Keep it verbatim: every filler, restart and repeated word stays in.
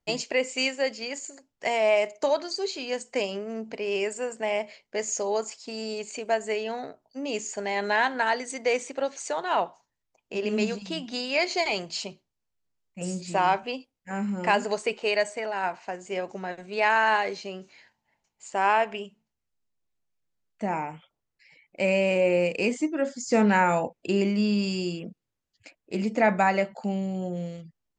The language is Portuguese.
A gente precisa disso, eh, todos os dias. Tem empresas, né, pessoas que se baseiam nisso, né, na análise desse profissional. Ele meio que Entendi, guia a gente, entendi. sabe. Aham. Caso você queira, sei lá, fazer alguma viagem, sabe. Tá. Eh, esse profissional, ele ele trabalha com